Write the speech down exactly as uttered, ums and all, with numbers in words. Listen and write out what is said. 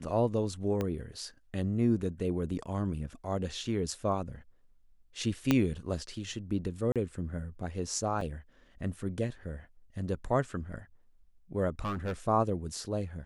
all those warriors and knew that they were the army of Ardashir's father, she feared lest he should be diverted from her by his sire and forget her and depart from her, whereupon her father would slay her.